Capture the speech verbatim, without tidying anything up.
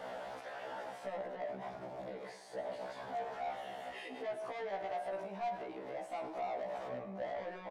för den. Exakt. Jag skojar bara för att vi hade ju det samtalet. Mm. Och